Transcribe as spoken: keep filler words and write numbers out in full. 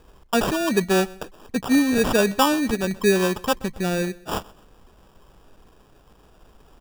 I saw the book, but you were so bounded and zero topic notes.